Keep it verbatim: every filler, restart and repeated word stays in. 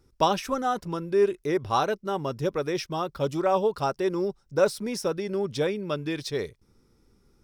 પાર્શ્વનાથ મંદિર એ ભારતના મધ્ય પ્રદેશમાં ખજુરાહો ખાતેનું દસમી સદીનું જૈન મંદિર છે.